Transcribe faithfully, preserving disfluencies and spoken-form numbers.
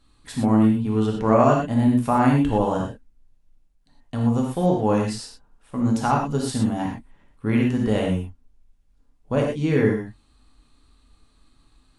Next morning he was abroad and in fine toilet, and with a full voice, from the top of the sumac, greeted the day. Wet year!